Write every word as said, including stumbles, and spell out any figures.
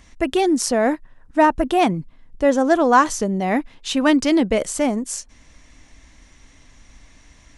Begin, sir. Rap again. There's a little lass in there. She went in a bit since.